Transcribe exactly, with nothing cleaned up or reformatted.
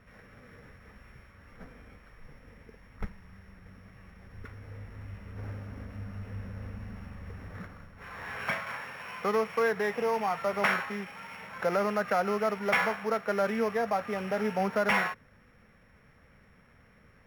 तो दोस्तों ये देख रहे हो माता का मूर्ति कलर होना चालू हो गया और लगभग पूरा कलर ही हो गया, बाकी अंदर भी बहुत सारे